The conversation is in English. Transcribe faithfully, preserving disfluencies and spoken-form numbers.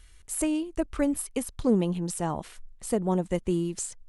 "See, the prince is pluming himself," said one of the thieves.